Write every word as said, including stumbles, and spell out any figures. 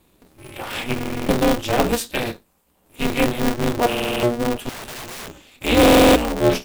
I'm a little jealous that you get interviewed by a World Tour. Yeah, I wish